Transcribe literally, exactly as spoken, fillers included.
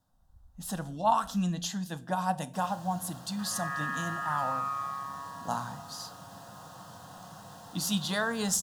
instead of walking in the truth of God, that God wants to do something in our lives. You see, Jairus